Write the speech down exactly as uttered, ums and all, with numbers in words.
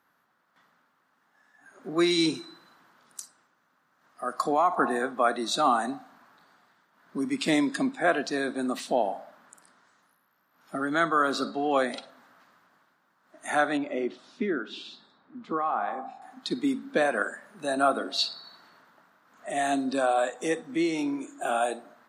We are cooperative by design. We became competitive in the fall. I remember as a boy having a fierce drive to be better than others, and uh, it being uh,